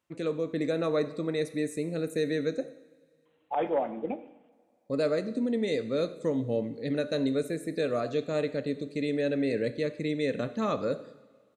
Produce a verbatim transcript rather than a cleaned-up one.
කියලා ඔබ පිළිගන්නවා වෛද්‍යතුමනි එස් බී එස් සිංහල සේවය වෙත. ආයිබෝවන් ගුණ. හොඳයි වෛද්‍යතුමනි මේ work from home එහෙම නැත්නම් නිවසේ සිට රාජකාරී කටයුතු කිරීම යන මේ රැකියා කිරීමේ රටාව